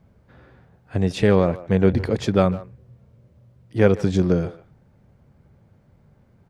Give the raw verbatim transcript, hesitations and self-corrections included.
Hani şey olarak melodik açıdan yaratıcılığı.